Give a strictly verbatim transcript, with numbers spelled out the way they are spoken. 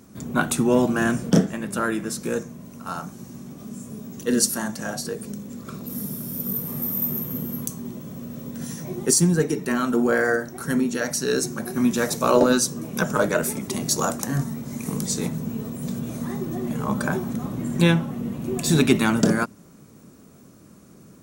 Not too old, man, and it's already this good. Um, it is fantastic. As soon as I get down to where Creamy Jacks is, my Creamy Jacks bottle is, I probably got a few tanks left there. Let me see. Yeah, okay. Yeah. As soon as I get down to there,